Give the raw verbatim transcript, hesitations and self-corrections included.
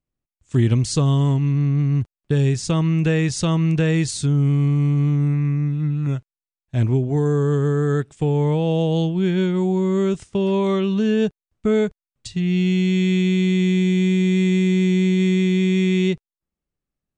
Freedom someday, someday, someday soon. And we'll work for all we're worth for liberty.